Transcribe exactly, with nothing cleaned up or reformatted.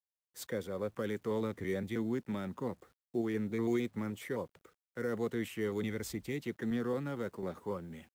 сказала политолог Венди Уитман Коп, у Инды Уитман Чоп, работающая в университете Камерона в Оклахоме.